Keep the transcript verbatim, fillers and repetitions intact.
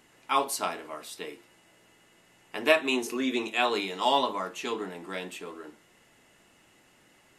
outside of our state. And that means leaving Ellie and all of our children and grandchildren.